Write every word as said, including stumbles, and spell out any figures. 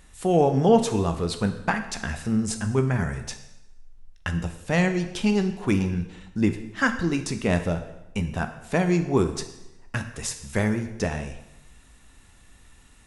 Four mortal lovers went back to Athens and were married, and the fairy king and queen live happily together in that very wood at this very day.